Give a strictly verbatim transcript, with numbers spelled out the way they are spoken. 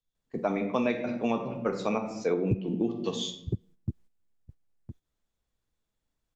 que también conectas con otras personas según tus gustos.